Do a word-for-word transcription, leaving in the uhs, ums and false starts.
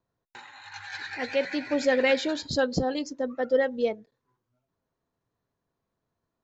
Aquest tipus de greixos són sòlids a temperatura ambient.